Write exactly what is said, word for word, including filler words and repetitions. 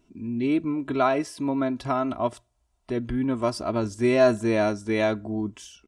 Nebengleis momentan auf der Bühne, was aber sehr, sehr, sehr gut